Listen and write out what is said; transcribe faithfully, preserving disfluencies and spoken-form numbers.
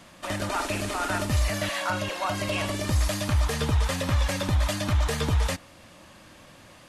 Where the rock is brought up, I'm here once again.